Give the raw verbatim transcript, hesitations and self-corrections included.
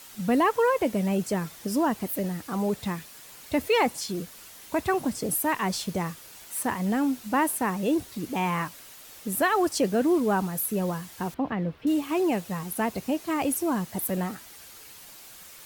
Balaguro daga Niger zuwa Katsina a mota tafiya ce kwatankwacin sa'a shida, sa'annan ba sa yanki ɗaya. Za a wuce garuruwa masu yawa kafin a nufi hanyar da za ta kai ka zuwa Katsina.